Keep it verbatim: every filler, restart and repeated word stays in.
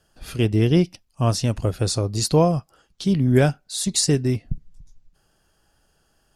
Frédéric, ancien professeur d'histoire, qui lui a succédé.